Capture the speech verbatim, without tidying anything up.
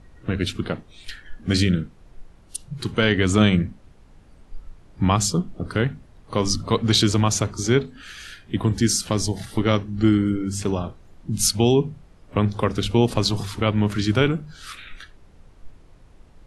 Como é que eu ia te explicar? Imagina, tu pegas em massa, ok? Deixas a massa a cozer e quando isso fazes um refogado de, sei lá, de cebola. Pronto, cortas a cebola, fazes um refogado numa frigideira.